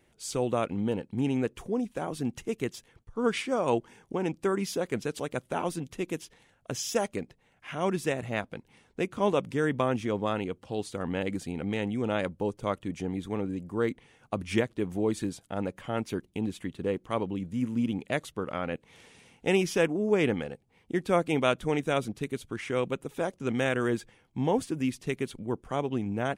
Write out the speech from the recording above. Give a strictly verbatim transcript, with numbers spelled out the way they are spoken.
sold out in a minute, meaning that twenty thousand tickets per show went in thirty seconds. That's like one thousand tickets a second. How does that happen? They called up Gary Bongiovanni of Polestar magazine, a man you and I have both talked to, Jim. He's one of the great objective voices on the concert industry today, probably the leading expert on it. And he said, well, wait a minute. You're talking about twenty thousand tickets per show, but the fact of the matter is most of these tickets were probably not